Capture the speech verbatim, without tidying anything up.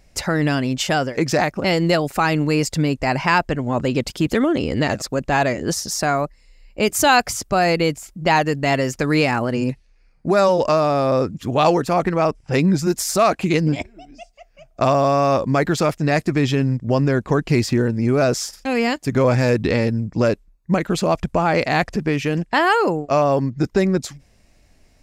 turn on each other. Exactly. And they'll find ways to make that happen while they get to keep their money. And that's yep. what that is. So it sucks, but it's that that is the reality. Well, uh, while we're talking about things that suck in the news, uh, Microsoft and Activision won their court case here in the U S Oh, yeah? To go ahead and let Microsoft buy Activision. Oh. Um, the thing that's